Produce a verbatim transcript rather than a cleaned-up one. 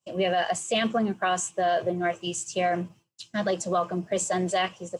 We have a, a sampling across the, the Northeast here. I'd like to welcome Chris Senzak. He's the